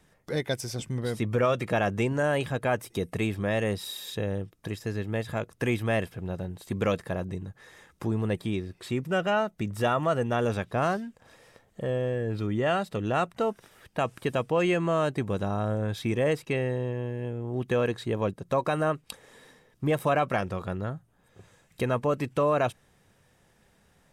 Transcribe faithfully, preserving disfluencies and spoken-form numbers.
έκατσες, ας πούμε. Στην πρώτη καραντίνα είχα κάτσει και τρεις μέρες, ε, τρεις-τέσσερις μέρες, είχα, τρεις μέρες πρέπει να ήταν στην πρώτη καραντίνα. Που ήμουν εκεί, ξύπναγα, πιτζάμα, δεν άλλαζα καν, ε, δουλειά στο λάπτοπ τα, και το απόγευμα τίποτα, σειρές και ούτε όρεξη για βόλτα. Το έκανα, μία φορά πρέπει να το έκανα και να πω ότι τώρα